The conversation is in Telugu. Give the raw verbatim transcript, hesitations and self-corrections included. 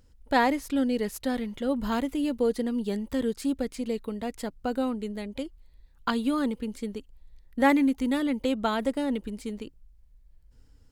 పారిస్లోని రెస్టారెంట్లో భారతీయ భోజనం ఎంత రుచీపచీ లేకుండా చప్పగా ఉండిందంటే అయ్యో అనిపించింది. దానిని తినాలంటే బాధగా అనిపించింది.